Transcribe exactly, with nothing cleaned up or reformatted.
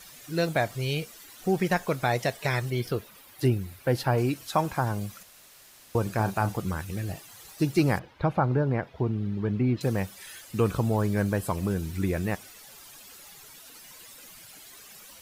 เรื่องแบบนี้ผู้พิทักษ์กฎหมายจัดการดีสุดจริงไปใช้ช่องทางกระบวนการตามกฎหมายนั่นแหละจริงๆอ่ะถ้าฟังเรื่องเนี้ยคุณเวนดี้ใช่ไหมโดนขโมยเงินไปสองหมื่นเหรียญเนี่ย